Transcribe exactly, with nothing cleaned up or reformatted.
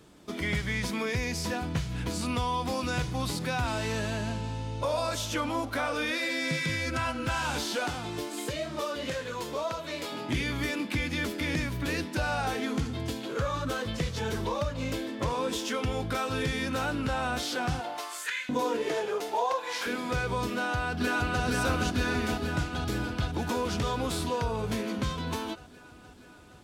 Візьмися, знову не пускає. Ось чому калина наша символ є любові, і вінки дівки вплітають гронаті червоні. Ось чому калина наша символ є любові, живе вона для нас завжди у кожному слові.